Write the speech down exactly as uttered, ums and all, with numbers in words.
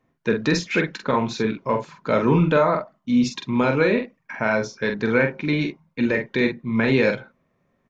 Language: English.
The District Council of Karoonda East Murray has a directly elected mayor.